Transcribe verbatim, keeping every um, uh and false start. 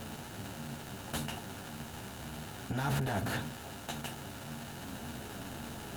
NAFDAC